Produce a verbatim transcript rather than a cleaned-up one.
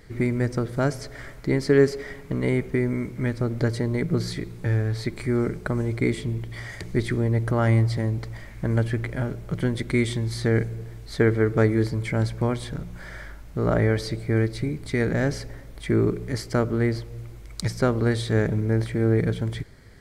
A P I method fast. The answer is an A P I method that enables uh, secure communication between a client and an authentication ser server by using transport layer security T L S to establish establish uh, mutually authentic